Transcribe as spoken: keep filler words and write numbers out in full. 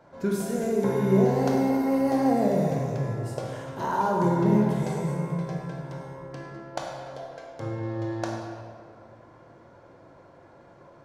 To say yes, I will make it.